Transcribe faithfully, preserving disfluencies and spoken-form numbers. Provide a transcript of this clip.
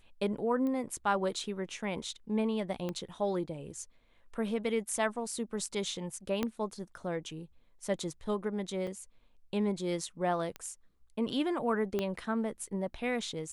an ordinance by which he retrenched many of the ancient holy days, prohibited several superstitions gainful to the clergy, such as pilgrimages, images, relics, and even ordered the incumbents in the parishes